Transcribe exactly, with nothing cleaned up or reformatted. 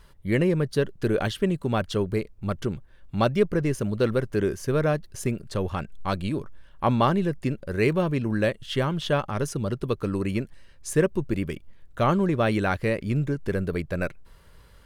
இணையமைச்சர் திரு அஷ்வினி குமார் சௌபே மற்றும் மத்தியப் பிரதேச முதல்வர் திரு சிவராஜ் சிங் சௌஹான் ஆகியோர் அம்மாநிலத்தின் ரேவாவில் உள்ள ஷியாம் ஷா அரசு மருத்துவக் கல்லூரியின் சிறப்புப் பிரிவை காணொலி வாயிலாக இன்று திறந்து வைத்தனர்.